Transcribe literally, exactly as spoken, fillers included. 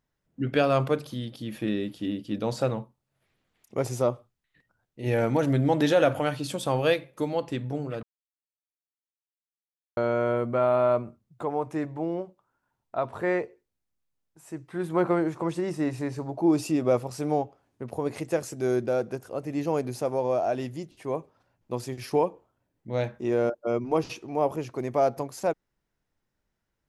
Le père d'un pote qui, qui fait, qui, est qui est dans ça, non? Ouais, c'est ça. Et euh, moi, je me demande déjà, la première question, c'est en vrai, comment t'es bon là? Euh, bah, comment t'es bon? Après, c'est plus. Moi, comme, comme je t'ai dit, c'est c'est- c'est beaucoup aussi. Bah, forcément, le premier critère, c'est de- d'a- d'être intelligent et de savoir euh, aller vite, tu vois, dans ses choix. Ouais. Et euh, euh, moi, je- moi, après, je connais pas tant que ça.